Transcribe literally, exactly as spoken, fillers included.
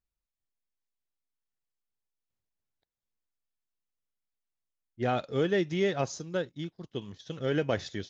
Ya öyle diye aslında iyi kurtulmuşsun. Öyle başlıyorsun